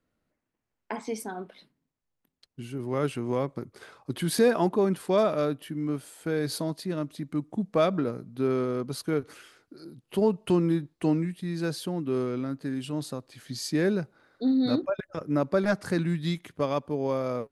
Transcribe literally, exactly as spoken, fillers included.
assez simple. Je vois, je vois. Tu sais, encore une fois, euh, tu me fais sentir un petit peu coupable de... Parce que euh, ton, ton, u- ton utilisation de l'intelligence artificielle n'a Mhm. pas l'air, n'a pas l'air très ludique par rapport à,